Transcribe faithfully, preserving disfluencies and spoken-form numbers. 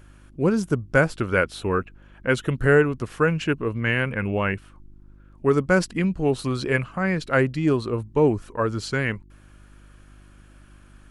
What is the best of that sort as compared with the friendship of man and wife, where the best impulses and highest ideals of both are the same?